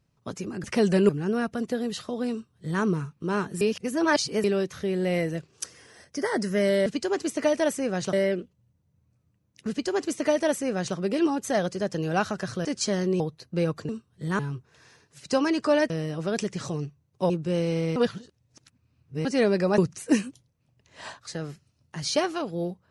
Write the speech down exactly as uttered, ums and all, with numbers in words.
אמרתי, מה, קלדנות, לנו היה פנתרים שחורים? למה? מה? זה מה שזה לא התחיל, זה... את יודעת, ופתאום את מסתכלת על הסביבה שלך, ופתאום את מסתכלת על הסביבה שלך, בגיל מאוד צעיר, את יודעת, אני עולה אחר כך לתת שאני אורט ביוקנעם, למה? ופתאום אני קולט, עוברת לתיכון, או ב... ואמרתי למגמת. עכשיו, השבר הוא